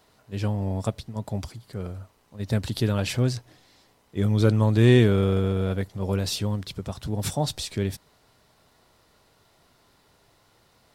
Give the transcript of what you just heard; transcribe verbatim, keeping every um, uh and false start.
Les gens ont rapidement compris qu'on était impliqués dans la chose. Et on nous a demandé, euh, avec nos relations un petit peu partout en France, puisque les